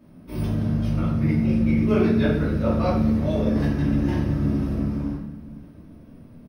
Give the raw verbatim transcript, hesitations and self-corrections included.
You look different, dog.